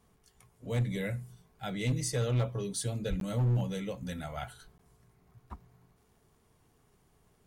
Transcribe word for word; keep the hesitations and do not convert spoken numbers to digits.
Wegner había iniciado la producción del nuevo modelo de navaja.